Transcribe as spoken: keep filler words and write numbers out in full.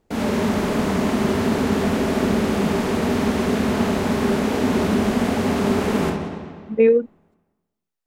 Meu